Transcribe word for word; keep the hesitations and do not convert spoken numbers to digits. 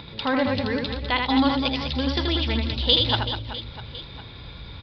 part of a group that almost exclusively drinks K-Cup.